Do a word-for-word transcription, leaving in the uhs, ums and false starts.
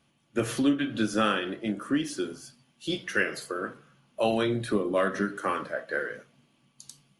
The fluted design increases heat transfer owing to a larger contact area.